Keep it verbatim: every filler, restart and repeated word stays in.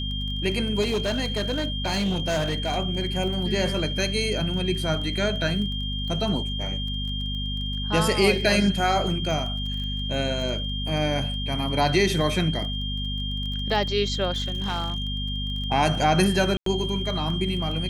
लेकिन वही होता है ना, कहते हैं ना टाइम होता है हर एक का। अब मेरे ख्याल में मुझे ऐसा लगता है कि अनु मलिक साहब जी का टाइम खत्म हो चुका है। हाँ, जैसे एक टाइम था उनका आ, आ, क्या नाम, राजेश रोशन का। राजेश रोशन, हाँ। आज आधे से ज्यादा लोगों को तो उनका नाम भी नहीं मालूम है